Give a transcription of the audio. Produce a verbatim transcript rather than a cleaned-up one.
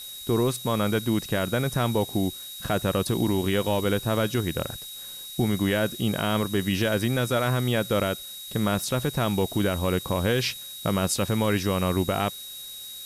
درست مانند دود کردن تنباکو خطرات عروقی قابل توجهی دارد. او میگوید این امر به ویژه از این نظر اهمیت دارد که مصرف تنباکو در حال کاهش و مصرف ماریجوانا رو به افزایش